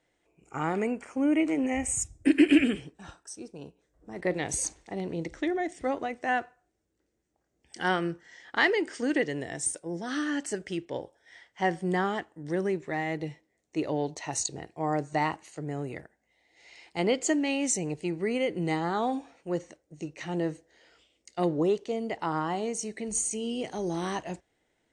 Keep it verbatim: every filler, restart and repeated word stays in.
I'm included in this. Oh, excuse me. My goodness. I didn't mean to clear my throat like that. Um, I'm included in this. Lots of people have not really read the Old Testament or are that familiar. And it's amazing. If you read it now with the kind of awakened eyes, you can see a lot of